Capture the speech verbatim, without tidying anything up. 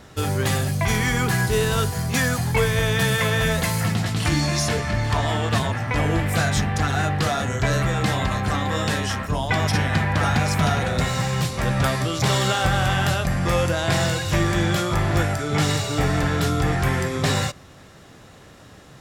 You till you quit. Keys hitting hard on an old-fashioned typewriter. Everyone a combination from a champ prize fighter. The numbers don't lie, but I do.